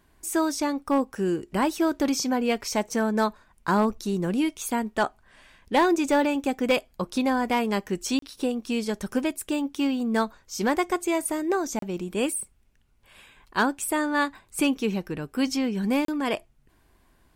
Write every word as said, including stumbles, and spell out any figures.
ソーシャン航空代表取締役社長の青木則之さんと、ラウンジ常連客で沖縄大学地域研究所特別研究員の島田克也さんのおしゃべりです。青木さんはせんきゅうひゃくろくじゅうよねん生まれ。